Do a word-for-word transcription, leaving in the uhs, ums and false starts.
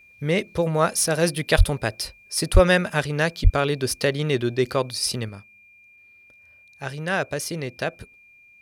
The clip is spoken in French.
Mais pour moi, ça reste du carton-pâte. C'est toi-même, Harina, qui parlais de Staline et de décors de cinéma. Harina a passé une étape